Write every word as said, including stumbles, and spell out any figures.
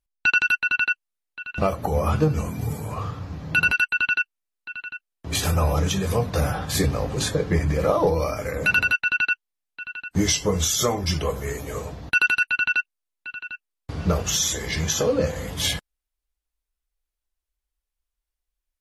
Acorda, meu amor. Está na hora de levantar, senão você vai perder a hora. Expansão de domínio. Não seja insolente.